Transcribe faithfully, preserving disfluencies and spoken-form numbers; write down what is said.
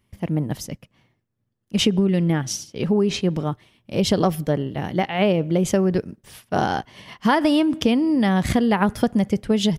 أكثر من نفسك. إيش يقولوا الناس، هو إيش يبغى، إيش الأفضل، لا عيب لا يسوي. فهذا يمكن خلى عاطفتنا تتوجه